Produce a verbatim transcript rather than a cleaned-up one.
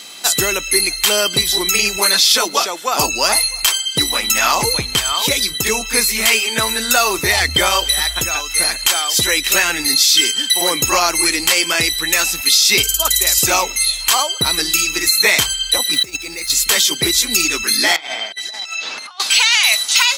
This girl up in the club leaves with me when I show up. Show up. Oh, what? You ain't know? You ain't know? Yeah, you do, cause you hating on the low. There I go. There I go, there I go. Straight clowning and shit. Foreign broad with a name I ain't pronouncing for shit. Fuck that so, bitch. I'ma leave it as that. Don't be thinking that you're special, bitch. You need to relax.